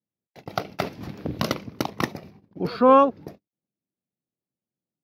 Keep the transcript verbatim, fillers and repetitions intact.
Ушел.